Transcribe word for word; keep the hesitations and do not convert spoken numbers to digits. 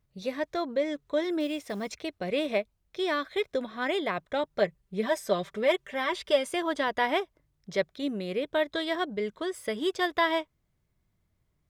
यह तो बिलकुल मेरी समझ के परे है कि आख़िर तुम्हारे लैपटॉप पर यह सॉफ़्टवेयर क्रैश कैसे हो जाता है, जबकि मेरे पर तो यह बिलकुल सही चलता है।